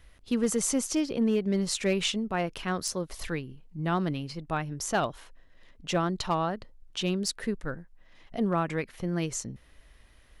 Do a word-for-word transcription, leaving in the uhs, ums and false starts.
He was assisted in the administration by a council of three, nominated by himself: John Todd, James Cooper, and Roderick Finlayson.